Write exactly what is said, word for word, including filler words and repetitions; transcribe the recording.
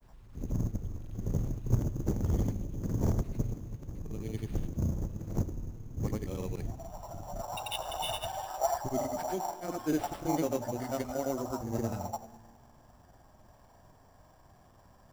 This